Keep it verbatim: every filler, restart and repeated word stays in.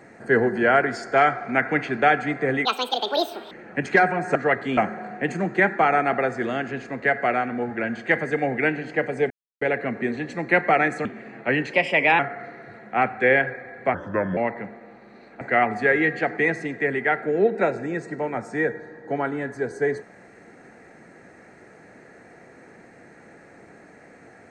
ferroviário está na quantidade de interligações que ele tem. Por isso, a gente quer avançar, Joaquim. A gente não quer parar na Brasilândia, a gente não quer parar no Morro Grande. A gente quer fazer Morro Grande, a gente quer fazer Velha Campinas. A gente não quer parar em São... A gente quer chegar até Parque da Moca, Carlos. E aí a gente já pensa em interligar com outras linhas que vão nascer, como a linha dezesseis.